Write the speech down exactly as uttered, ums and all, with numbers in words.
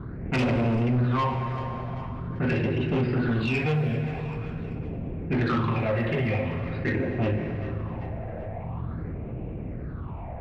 のそれで一つ一つ十分に受け取ることができるようにしてください。